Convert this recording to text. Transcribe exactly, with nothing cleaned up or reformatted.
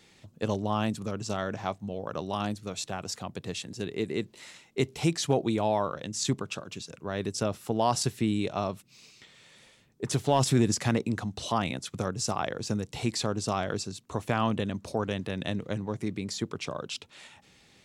It aligns with our desire to have more. It aligns with our status competitions. It it it, it takes what we are and supercharges it, right? It's a philosophy of It's a philosophy that is kind of in compliance with our desires and that takes our desires as profound and important and, and, and worthy of being supercharged.